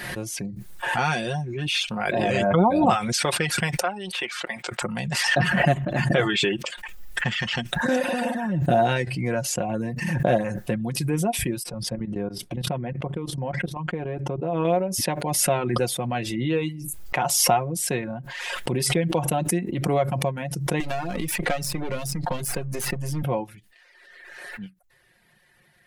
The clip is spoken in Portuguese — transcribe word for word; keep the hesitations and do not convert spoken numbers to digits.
Assim. Ah, é? Vixe, Maria. É, então vamos lá, mas se for pra enfrentar, a gente enfrenta também, né? É o jeito. Ai, que engraçado, né? É, tem muitos desafios ter um semideus, principalmente porque os monstros vão querer toda hora se apossar ali da sua magia e caçar você, né? Por isso que é importante ir pro acampamento, treinar e ficar em segurança enquanto você se desenvolve.